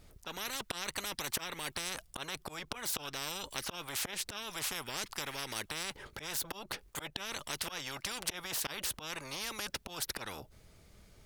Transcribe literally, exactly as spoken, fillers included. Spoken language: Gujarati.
તમારા પાર્કના પ્રચાર માટે અને કોઈપણ સોદાઓ અથવા વિશેષતાઓ વિશે વાત કરવા માટે ફેસબુક, ટ્વિટર અથવા યુટ્યુબ જેવી સાઇટ્સ પર નિયમિત પોસ્ટ કરો.